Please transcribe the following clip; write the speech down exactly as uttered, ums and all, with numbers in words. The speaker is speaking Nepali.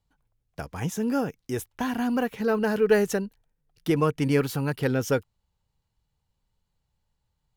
तपाईँसँग यस्ता राम्रा खेलौनाहरू रहेछन्। के म तिनीहरूसँग खेल्न सक्